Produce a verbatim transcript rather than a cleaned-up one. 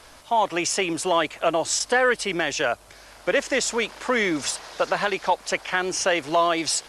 hardly seems like an austerity measure. But if this week proves that the helicopter can save lives,